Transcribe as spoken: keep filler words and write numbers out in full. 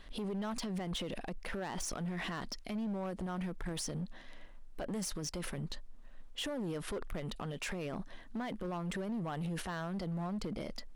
He would not have ventured a caress on her hat any more than on her person, but this was different. Surely a footprint on a trail might belong to anyone who found and wanted it.